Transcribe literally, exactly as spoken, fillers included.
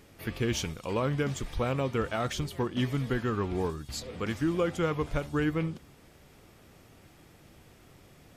allowing them to plan out their actions for even bigger rewards. But if you'd like to have a pet raven,